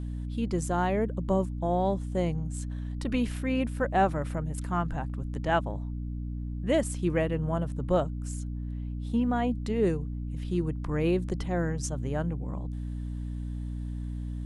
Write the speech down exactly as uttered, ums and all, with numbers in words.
He desired, above all things, to be freed forever from his compact with the devil. This he read in one of the books. He might do if he would brave the terrors of the underworld.